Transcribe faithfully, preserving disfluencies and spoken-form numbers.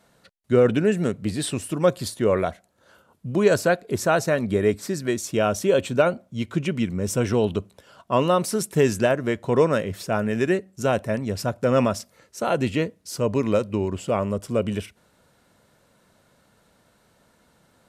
Gördünüz mü? Bizi susturmak istiyorlar. Bu yasak esasen gereksiz ve siyasi açıdan yıkıcı bir mesaj oldu. Anlamsız tezler ve korona efsaneleri zaten yasaklanamaz. Sadece sabırla doğrusu anlatılabilir.